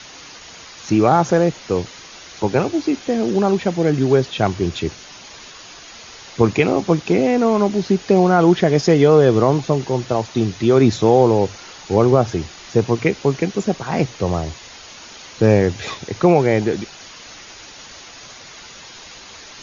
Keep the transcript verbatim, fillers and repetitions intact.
si vas a hacer esto, ¿por qué no pusiste una lucha por el U S Championship? ¿Por qué no, por qué no, no pusiste una lucha, qué sé yo, de Bronson contra Austin Theory solo o algo así? O sea, ¿por qué, por qué entonces para esto, man? O sea, es como que...